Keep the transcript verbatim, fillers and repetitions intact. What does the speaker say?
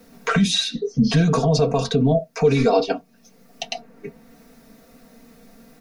plus deux grands appartements pour les gardiens.